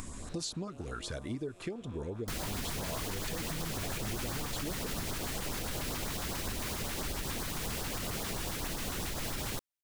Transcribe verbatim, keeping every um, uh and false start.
The smugglers had either killed Grog and Comstock or taken him back into the house with them.